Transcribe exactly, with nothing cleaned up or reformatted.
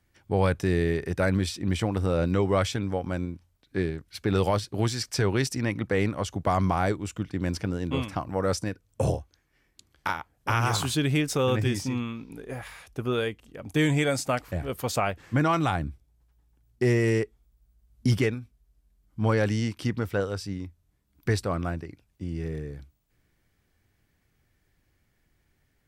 hvor at, øh, der er en, en mission, der hedder No Russian, hvor man øh, spillede ros- russisk terrorist i en enkelt bane, og skulle bare meje uskyldige mennesker ned i en mm. lufthavn, hvor det var sådan et, åh, ah, ah, jeg synes i det hele taget, det er, det er sådan, ja, det ved jeg ikke, jamen, det er jo en helt anden snak ja. for sig. Men online, øh, igen, må jeg lige kippe med flad og sige, bedste online-del i... Øh,